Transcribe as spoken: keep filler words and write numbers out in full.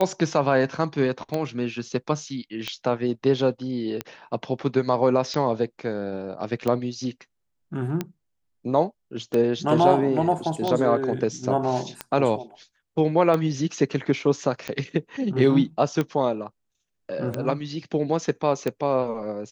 pense que ça va être un peu étrange, mais je ne sais pas si je t'avais déjà dit euh, à propos de ma relation avec, euh, avec la musique. Mhm. Non? Je t'ai, je Non, t'ai non, non, non, jamais, je t'ai franchement, jamais j'ai... raconté ça. Non, non, franchement, Alors, non. pour moi, la musique, c'est quelque chose de sacré. Et oui, Mhm, à ce point-là. Euh, la mhm, musique, pour moi, c'est pas, c'est pas,